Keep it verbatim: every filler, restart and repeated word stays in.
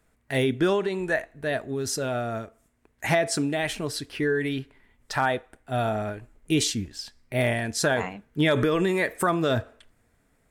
a building that that was uh, had some national security type uh, issues, and so okay. you know, building it from the